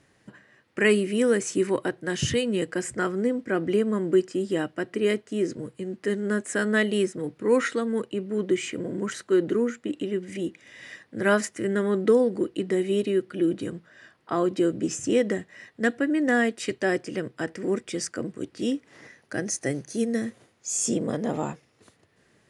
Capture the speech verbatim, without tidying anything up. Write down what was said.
проявилось его отношение к основным проблемам бытия, патриотизму, интернационализму, прошлому и будущему, мужской дружбе и любви, нравственному долгу и доверию к людям. Аудиобеседа напоминает читателям о творческом пути Константина Симонова.